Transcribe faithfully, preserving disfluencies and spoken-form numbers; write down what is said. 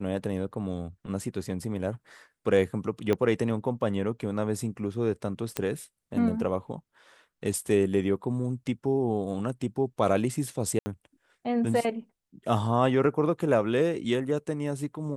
no haya tenido como una situación similar. Por ejemplo, yo por ahí tenía un compañero que una vez incluso de tanto estrés en el Mm, trabajo, este, le dio como un tipo, una tipo parálisis facial. en Entonces, serio. ajá, yo recuerdo que le hablé y él ya tenía así como